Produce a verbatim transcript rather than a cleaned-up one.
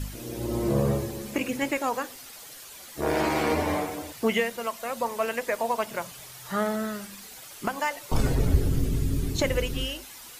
फिर किसने फेंका होगा? मुझे ऐसा लगता है बंगाल ने फेंका होगा कचरा। हाँ बंगाल। शर्वरी जी